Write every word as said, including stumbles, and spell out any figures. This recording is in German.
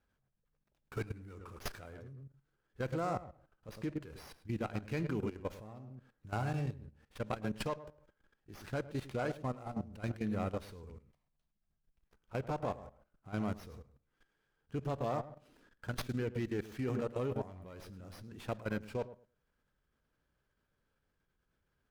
Können wir kurz skypen? Ja klar, was gibt es? Wieder ein Känguru überfahren? Nein, ich habe einen Job. Ich skype dich gleich mal an, dein genialer Sohn. Hi Papa, hi mein Sohn. Du Papa, kannst du mir bitte vierhundert Euro anweisen lassen? Ich habe einen Job.